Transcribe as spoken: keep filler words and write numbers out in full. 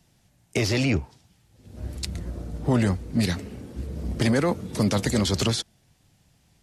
es el I U? Julio, mira, primero contarte que nosotros